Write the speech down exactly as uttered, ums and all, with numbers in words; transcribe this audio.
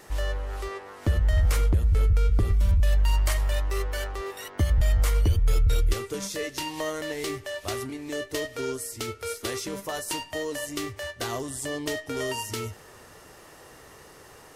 Eu tô cheio de money, faz mini eu tô doce. Flash eu faço pose, dá o zoom no close.